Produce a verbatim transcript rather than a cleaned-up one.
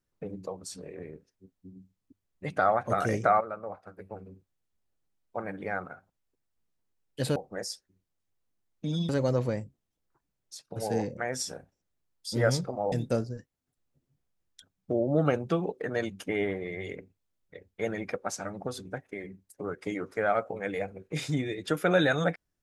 Entonces, estaba Ok. bastante, estaba hablando bastante con, con Eliana, ¿Eso dos meses. Y hace cuándo fue? hace como dos Hace... meses, sí, hace ujú. como dos meses. Entonces, Hubo un momento en el que, en el que pasaron cositas que, que yo quedaba con Eliana. Y de hecho fue la Eliana la